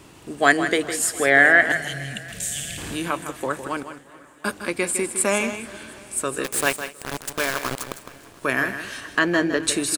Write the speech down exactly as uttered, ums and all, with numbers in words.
one big square, and then you have the fourth one, I guess you'd say. So it's like one square, one square, and then the two